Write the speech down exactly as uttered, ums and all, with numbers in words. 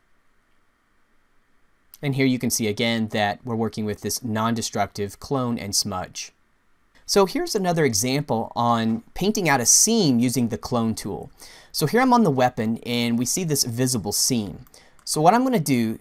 And here you can see again that we're working with this non-destructive clone and smudge. So here's another example on painting out a seam using the clone tool. So here I'm on the weapon and we see this visible seam. So what I'm going to do